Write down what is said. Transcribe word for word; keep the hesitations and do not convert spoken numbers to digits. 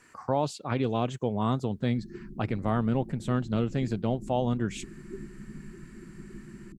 cross ideological lines on things like environmental concerns and other things that don't fall under